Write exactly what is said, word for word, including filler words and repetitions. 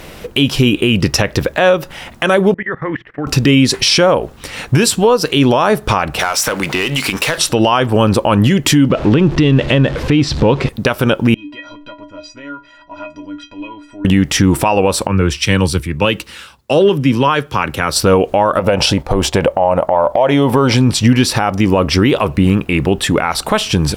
aka Detective Ev, and I will be your host for today's show. This was a live podcast that we did. You can catch the live ones on YouTube, LinkedIn, and Facebook. Definitely get hooked up with us there. I'll have the links below for you to follow us on those channels if you'd like. All of the live podcasts, though, are eventually posted on our audio versions. You just have the luxury of being able to ask questions